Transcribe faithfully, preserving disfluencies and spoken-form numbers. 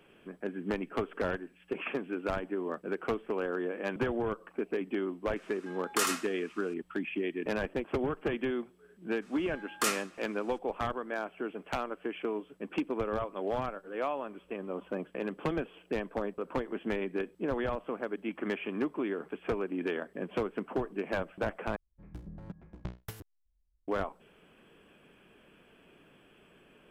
has as many Coast Guard stations as I do, or the coastal area, and their work that they do, life-saving work every day, is really appreciated. And I think the work they do that we understand, and the local harbor masters and town officials and people that are out in the water, they all understand those things. And in Plymouth's standpoint, the point was made that, you know, we also have a decommissioned nuclear facility there, and so it's important to have that kind of well.